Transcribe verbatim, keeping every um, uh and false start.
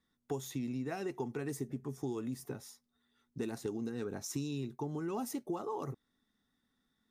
posibilidad de comprar ese tipo de futbolistas de la segunda de Brasil, como lo hace Ecuador.